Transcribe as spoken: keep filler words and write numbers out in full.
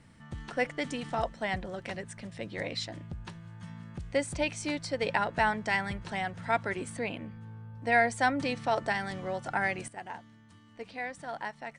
Click the default plan to look at its configuration. This takes you to the Outbound Dialing Plan property screen. There are some default dialing rules already set up. The Carousel F X